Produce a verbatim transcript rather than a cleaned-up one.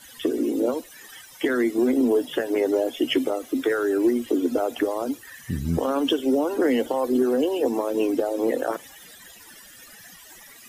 to email. Gary Greenwood sent me a message about the barrier reef is about gone. Mm-hmm. Well, I'm just wondering if all the uranium mining down here,